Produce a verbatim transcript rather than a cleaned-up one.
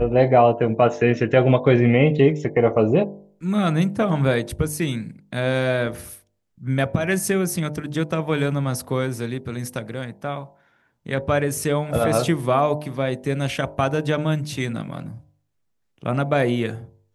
Legal, ter um passeio. Você tem alguma coisa em mente aí que você queira fazer? Mano, então, velho, tipo assim, é, f- me apareceu assim, outro dia eu tava olhando umas coisas ali pelo Instagram e tal, e apareceu um Aham. festival que vai ter na Chapada Diamantina, mano, lá na Bahia.